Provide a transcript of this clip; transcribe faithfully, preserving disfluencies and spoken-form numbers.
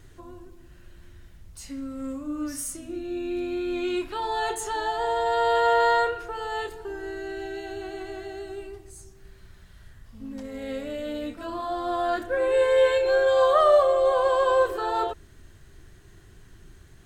To seek a temperate place, may God bring